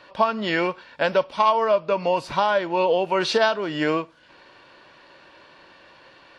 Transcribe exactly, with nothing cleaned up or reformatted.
upon you, and the power of the Most High will overshadow you.